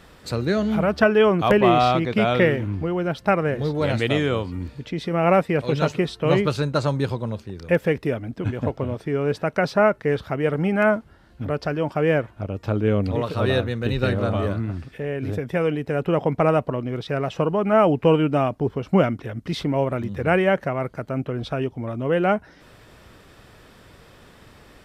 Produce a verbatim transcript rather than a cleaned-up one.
Chaldeón. Arratsaldeón, Félix y Quique. Tal? Muy buenas tardes. Muy buenas Bienvenido. tardes. Muchísimas gracias. Pues nos, aquí estoy. Nos presentas a un viejo conocido. Efectivamente, un viejo conocido de esta casa, que es Javier Mina. Arratsaldeón, Javier. Arratsaldeón. Hola, Javier. Hola, bienvenido a Islandia. Eh, licenciado en Literatura Comparada por la Universidad de la Sorbona, autor de una pues, muy amplia, amplísima obra literaria que abarca tanto el ensayo como la novela.